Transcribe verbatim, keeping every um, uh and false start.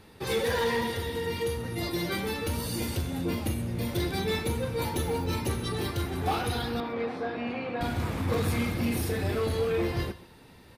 Parlano questa linea, così disse l'eroe.